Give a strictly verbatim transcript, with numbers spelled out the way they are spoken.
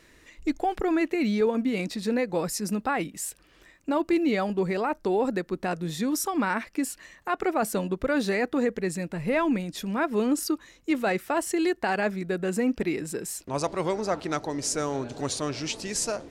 e comprometeria o ambiente de negócios no país. Na opinião do relator, deputado Gilson Marques, a aprovação do projeto representa realmente um avanço e vai facilitar a vida das empresas. Nós aprovamos aqui na Comissão de Constituição e Justiça